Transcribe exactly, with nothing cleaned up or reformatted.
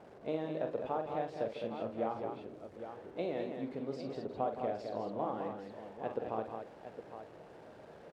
and at the podcast section of Yahoo. And you can listen to the podcast online at the podcast.